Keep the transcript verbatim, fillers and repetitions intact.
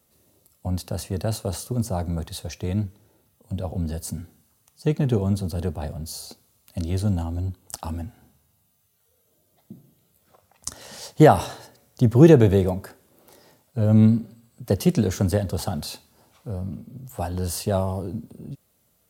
und dass wir das, was du uns sagen möchtest, verstehen und auch umsetzen. Segne du uns und sei du bei uns. In Jesu Namen. Amen. Ja, die Brüderbewegung. Ähm, der Titel ist schon sehr interessant, ähm, weil es ja